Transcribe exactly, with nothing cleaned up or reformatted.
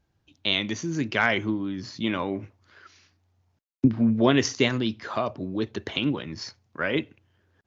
And this is a guy who's, you know, won a Stanley Cup with the Penguins, right?